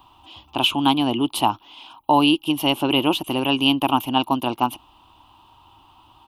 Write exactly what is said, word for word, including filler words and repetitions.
Tras un año de lucha, hoy, quince de febrero, se celebra el Día Internacional contra el Cáncer.